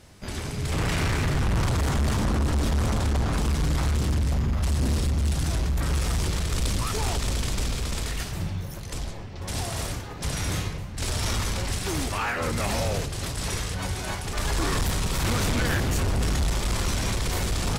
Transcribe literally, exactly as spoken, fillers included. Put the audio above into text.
Fire in the hole! Who's next?